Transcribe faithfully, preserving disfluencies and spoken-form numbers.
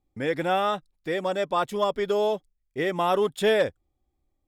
મેઘના, તે મને પાછું આપી દો. એ મારું જ છે!